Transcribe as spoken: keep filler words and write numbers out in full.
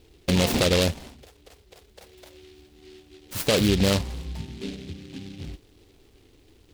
in this, by the way. Just thought you'd know.